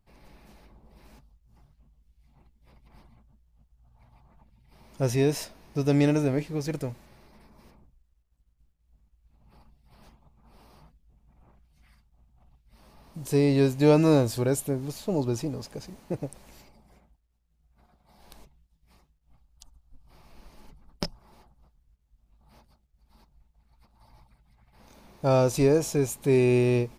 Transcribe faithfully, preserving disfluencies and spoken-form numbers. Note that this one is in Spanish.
Así es. Tú también eres de México, ¿cierto? Sí, yo, yo ando en el sureste. Pues somos vecinos casi. Así es, este.